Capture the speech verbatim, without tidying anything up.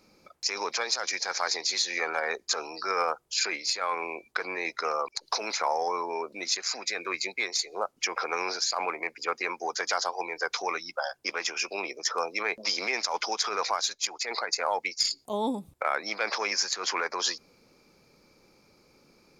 结果钻下去才发现，其实原来整个水箱跟那个空调那些附件都已经变形了，就可能沙漠里面比较颠簸，再加上后面再拖了一百一百九十公里的车，因为里面找拖车的话是九千块钱澳币起哦，啊，一般拖一次车出来都是。